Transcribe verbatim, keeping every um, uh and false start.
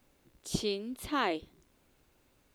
芹菜